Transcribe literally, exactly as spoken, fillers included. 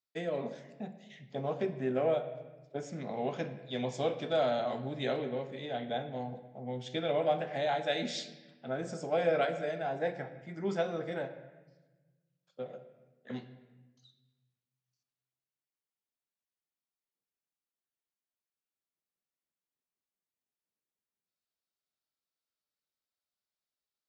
ايه والله. كان واخد اللي هو اسم، او واخد يا مسار كده عبودي قوي، اللي هو في ايه يا جدعان؟ ما هو ما هو مش كده، انا برضه عندي حياه عايز اعيش. انا لسه صغير، عايز انا اذاكر في دروس عايز اذاكرها. ف...